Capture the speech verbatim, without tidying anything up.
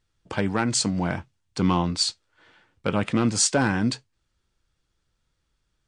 pay ransomware demands, but I can understand